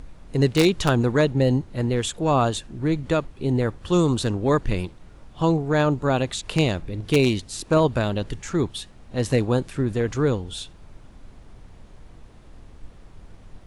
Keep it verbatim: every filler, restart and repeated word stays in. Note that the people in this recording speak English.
In the daytime, the red men and their squaws, rigged up in their plumes and war paint, hung round Braddock's camp and gazed spellbound at the troops as they went through their drills.